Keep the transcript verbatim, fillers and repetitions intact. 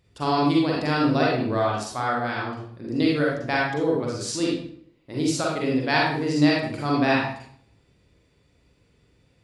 Tom, he went down the lightning rod to spy around, and the nigger at the back door was asleep, and he stuck it in the back of his neck and come back.